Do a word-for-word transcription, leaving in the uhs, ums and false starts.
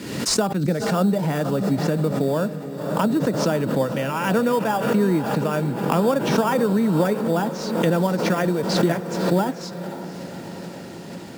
stuff is going to come to head, like we've said before. I'm just excited for it, man. I don't know about theories because I'm I want to try to rewrite less and I want to try to expect less.